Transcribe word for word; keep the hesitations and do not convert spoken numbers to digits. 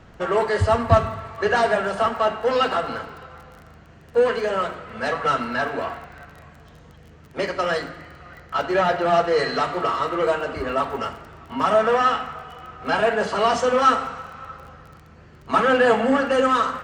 ලෝකේ සම්පත් බෙදා ගන්න සම්පත් කොල්ල ගන්න. කෝටි ගණන් මරුණා මරුවා. මේක තමයි අධිරාජ්‍යවාදයේ ලකුණ අඳුර ගන්න තියෙන ලකුණ. මරනවා, මරන්න සලසනවා, මරන්න මුහුණ දෙනවා.